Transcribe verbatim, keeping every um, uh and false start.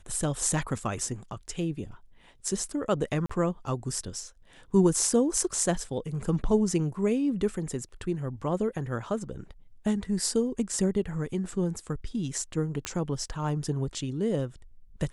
the self-sacrificing Octavia, sister of the Emperor Augustus, who was so successful in composing grave differences between her brother and her husband, and who so exerted her influence for peace during the troublous times in which she lived, that